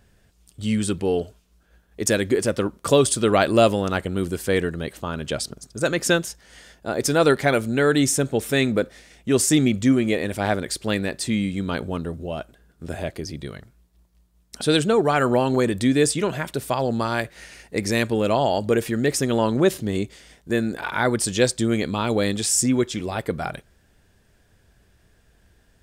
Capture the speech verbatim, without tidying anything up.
usable. It's at a it's at the close to the right level, and I can move the fader to make fine adjustments. Does that make sense? Uh, it's another kind of nerdy, simple thing, but you'll see me doing it, and if I haven't explained that to you, you might wonder, what the heck is he doing? So there's no right or wrong way to do this. You don't have to follow my example at all, but if you're mixing along with me, then I would suggest doing it my way and just see what you like about it.